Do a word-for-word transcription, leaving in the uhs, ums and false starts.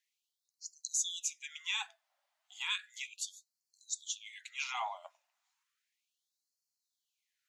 Что касается до меня, я немцев, если человек не жалую.